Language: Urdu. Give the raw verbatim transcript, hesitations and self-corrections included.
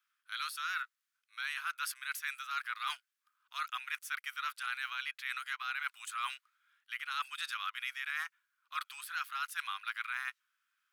ہیلو سر، میں یہاں دس منٹ سے انتظار کر رہا ہوں اور امرتسر کی طرف جانے والی ٹرینوں کے بارے میں پوچھ رہا ہوں، لیکن آپ مجھے جواب ہی نہیں دے رہے ہیں اور دوسرے افراد سے معاملہ کر رہے ہیں۔